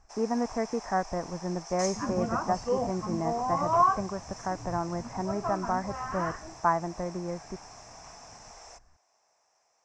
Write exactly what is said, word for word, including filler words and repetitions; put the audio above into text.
Even the turkey carpet was in the very stage of dusty dinginess that had distinguished the carpet on which Henry Dunbar had stood five and thirty years before.